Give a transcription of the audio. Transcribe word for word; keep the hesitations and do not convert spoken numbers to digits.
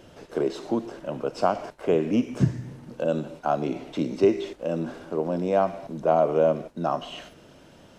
crescut, învățat, hrănit în anii cincizeci în România, dar n-am